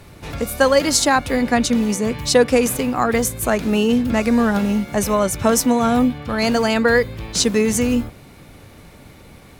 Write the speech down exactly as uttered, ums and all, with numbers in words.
It's the latest chapter in country music, showcasing artists like me, Megan Moroney, as well as Post Malone, Miranda Lambert, Shaboozey,